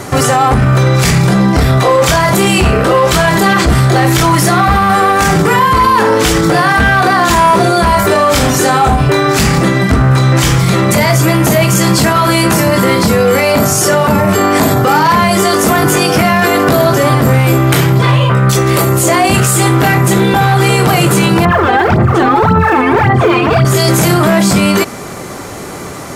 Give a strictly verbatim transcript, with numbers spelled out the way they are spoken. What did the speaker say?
Goes on. Oh body, oh bada, life goes on. La la la, life goes on. Desmond takes a trolley to the jewelry store, buys a twenty carat golden ring, takes it back to Molly waiting at the door, gives it to her, she